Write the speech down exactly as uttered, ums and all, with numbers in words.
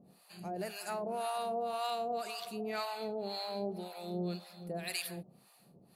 على الأرائك ينظرون تعرف